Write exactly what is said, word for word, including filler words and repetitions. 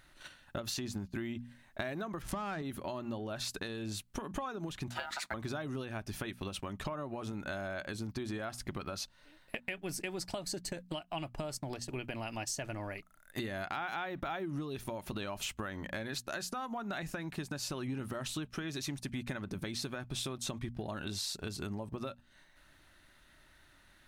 of season three. Uh, number five on the list is pr- probably the most contentious one, because I really had to fight for this one. Connor wasn't uh, as enthusiastic about this. It, it was it was closer to, like, on a personal list, it would have been like my seven or eight. Yeah, I, I I really fought for The Offspring, and it's it's not one that I think is necessarily universally praised. It seems to be kind of a divisive episode. Some people aren't as, as in love with it.